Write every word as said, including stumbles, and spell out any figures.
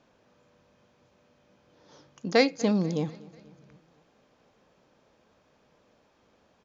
дайте мне